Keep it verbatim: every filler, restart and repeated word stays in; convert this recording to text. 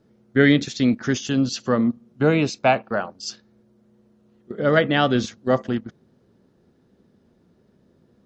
very interesting Christians from various backgrounds. Right now there's roughly